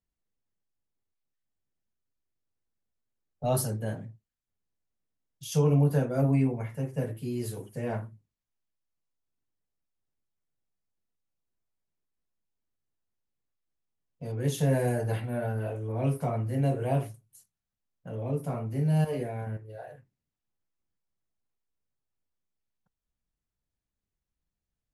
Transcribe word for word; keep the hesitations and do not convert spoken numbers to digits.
اه صدقني، الشغل متعب قوي ومحتاج تركيز وبتاع. يا باشا ده احنا الغلطة عندنا برافد، الغلطة عندنا يعني.